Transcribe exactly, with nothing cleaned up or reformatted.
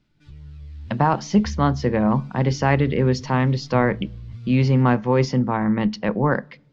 About six months ago, I decided it was time to start using my voice environment at work.